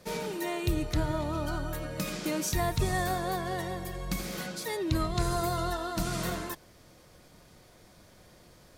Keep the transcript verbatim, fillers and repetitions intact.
泪口丢下的承诺。